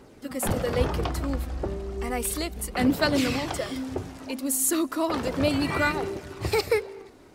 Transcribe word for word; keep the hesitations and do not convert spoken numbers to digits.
Took us to the lake at Tuv, and I slipped and fell in the water. It was so cold, it made me cry.